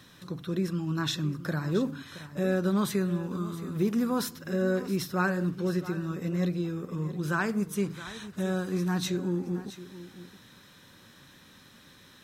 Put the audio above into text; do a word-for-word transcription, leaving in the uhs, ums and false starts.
turizma u našem kraju, donosi jednu vidljivost i stvara jednu pozitivnu energiju u zajednici i znači u, u